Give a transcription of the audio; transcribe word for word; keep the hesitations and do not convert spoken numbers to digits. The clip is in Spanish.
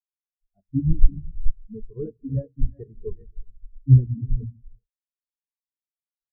Asimismo, mejoró la equidad del territorio y la administración.